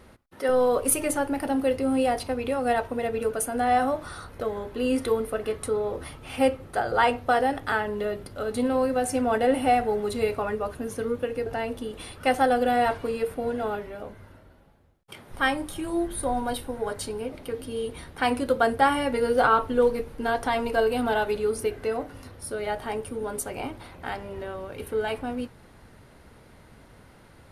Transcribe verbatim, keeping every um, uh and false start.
तो इसी के साथ मैं ख़त्म करती हूँ ये आज का वीडियो। अगर आपको मेरा वीडियो पसंद आया हो तो please don't forget to hit the like button. And जिन लोगों के पास ये मॉडल है वो मुझे कमेंट बॉक्स में ज़रूर करके बताएं कि कैसा लग रहा है आपको ये फ़ोन। और thank you so much for watching it, क्योंकि थैंक यू तो बनता है बिकॉज आप लोग इतना टाइम निकल के हमारा वीडियोज़ देखते हो। सो या thank you once again. And if you like my video